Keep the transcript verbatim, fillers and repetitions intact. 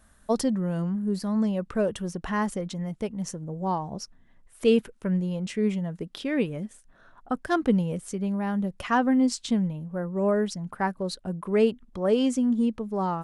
vaulted room, whose only approach was a passage in the thickness of the walls, safe from the intrusion of the curious, a company is sitting round a cavernous chimney where roars and crackles a great blazing heap of log.